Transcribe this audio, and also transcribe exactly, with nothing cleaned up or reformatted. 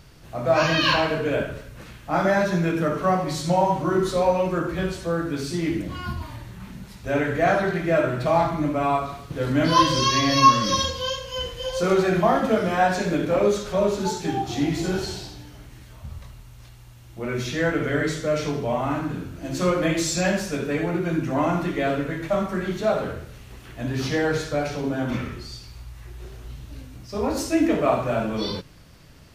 about him quite a bit. I imagine that there are probably small groups all over Pittsburgh this evening that are gathered together talking about their memories of Dan Rooney. So is it hard to imagine that those closest to Jesus would have shared a very special bond? And so it makes sense that they would have been drawn together to comfort each other and to share special memories. So let's think about that a little bit.